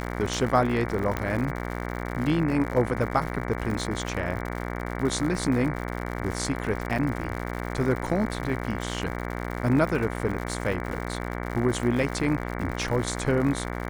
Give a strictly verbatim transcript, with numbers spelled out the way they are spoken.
the Chevalier de Lorraine, leaning over the back of the prince's chair, was listening, with secret envy, to the Comte de Guiche, another of Philip's favourites, who was relating in choice terms